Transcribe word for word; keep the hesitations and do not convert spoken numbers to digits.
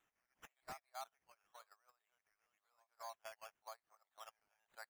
The avionics was like a really good, really, really good all-pack light flight when I'm coming up to the second.